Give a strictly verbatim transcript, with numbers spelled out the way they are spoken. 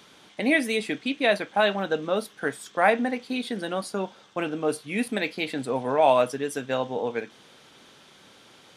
And here's the issue. P P Is are probably one of the most prescribed medications and also one of the most used medications overall, as it is available over the